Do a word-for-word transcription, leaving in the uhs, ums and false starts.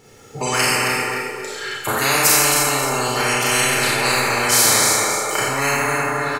For God so loved the world that he gave his one and only Son, that whoever